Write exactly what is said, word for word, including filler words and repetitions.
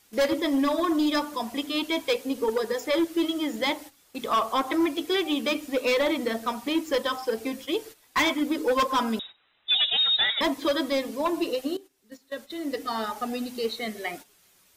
there is a no need of complicated technique over the self-healing is that it automatically detects the error in the complete set of circuitry and it will be overcoming. And so that there won't be any disruption in the communication line.